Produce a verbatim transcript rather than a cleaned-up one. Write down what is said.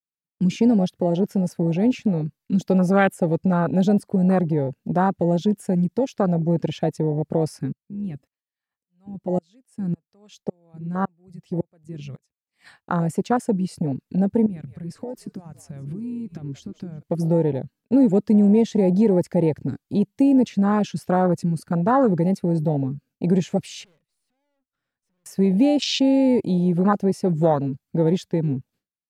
мужчина может положиться на свою женщину, ну, что называется, вот на, на женскую энергию, да, положиться не то, что она будет решать его вопросы, нет, но положиться на то, что она будет его поддерживать. А сейчас объясню. Например, происходит ситуация, вы там что-то повздорили, ну и вот ты не умеешь реагировать корректно, и ты начинаешь устраивать ему скандал и выгонять его из дома. И говоришь вообще свои вещи и выматывайся вон, говоришь ты ему.